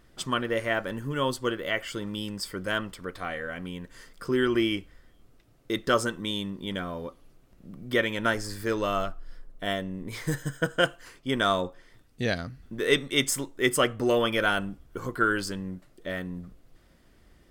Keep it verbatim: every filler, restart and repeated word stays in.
much money they have, and who knows what it actually means for them to retire. I mean, clearly it doesn't mean, you know, getting a nice villa and, you know, yeah, it, it's it's like blowing it on hookers and and